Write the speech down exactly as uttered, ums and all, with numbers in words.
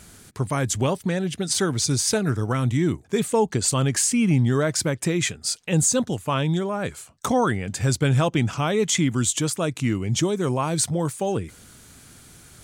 provides wealth management services centered around you. They focus on exceeding your expectations and simplifying your life. Corient has been helping high achievers just like you enjoy their lives more fully.